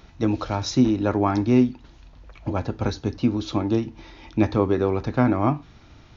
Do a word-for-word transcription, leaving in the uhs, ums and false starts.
ديمقراسي لروانجي واتە پرسپێکتیڤ و سۆنگەی نەتەوە بێدەوڵەتەکانەوە